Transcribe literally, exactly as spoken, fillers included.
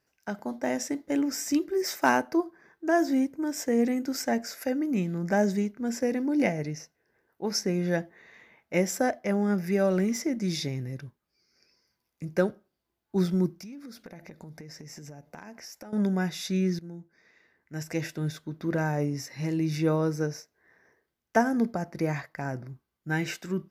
acontecem pelo simples fato das vítimas serem do sexo feminino, das vítimas serem mulheres. Ou seja, essa é uma violência de gênero. Então, os motivos para que aconteçam esses ataques estão no machismo, nas questões culturais, religiosas, está no patriarcado, na estrutura